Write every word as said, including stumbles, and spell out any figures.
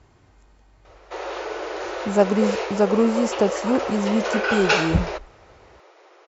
загрузи статью из википедии